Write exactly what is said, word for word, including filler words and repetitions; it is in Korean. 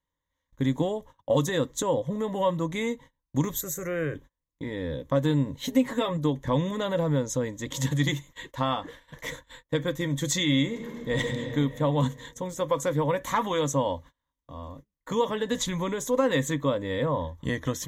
그리고 어제였죠. 홍명보 감독이 무릎 수술을 예, 받은 히딩크 감독 병문안을 하면서 이제 기자들이 다 대표팀 주치 예, 그 병원 송주섭 박사 병원에 다 모여서 어, 그와 관련된 질문을 쏟아냈을 거 아니에요. 예, 그렇습니다.